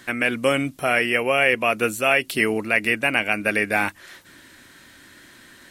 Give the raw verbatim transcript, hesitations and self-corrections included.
ملبورن په یوه عبادت ځای کې اورلګیدنه غندلې ده.